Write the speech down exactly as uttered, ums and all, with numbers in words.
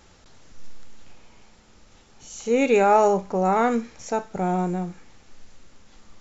сериал клан сопрано